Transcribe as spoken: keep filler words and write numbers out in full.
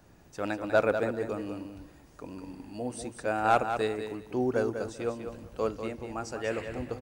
Se van a encontrar de repente con, con música, arte, cultura, educación, todo el tiempo, más allá de los puntos